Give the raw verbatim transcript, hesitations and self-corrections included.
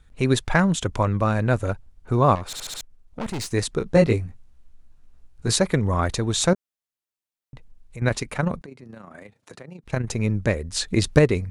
He was pounced upon by another, who asked, "What is this but bedding?" The second writer was so in that it cannot be denied that any planting in beds is bedding.